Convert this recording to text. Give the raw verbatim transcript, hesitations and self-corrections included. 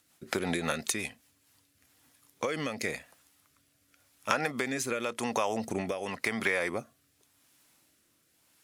pirindi nanti oy manke an ben Israel tun ka on kurumba on kembre ayba